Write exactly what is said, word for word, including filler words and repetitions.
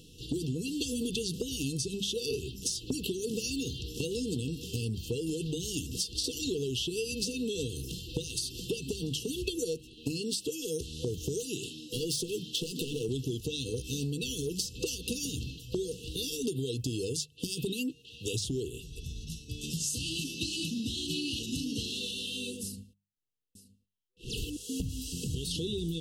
with window images, blinds, and shades. We carry vinyl, aluminum, and full wood blinds, cellular shades, and more. Plus, get them trimmed to look in-store for free. Also, check out our weekly flyer on Menards dot com for all the great deals happening this week. Save big money at Menards. Australia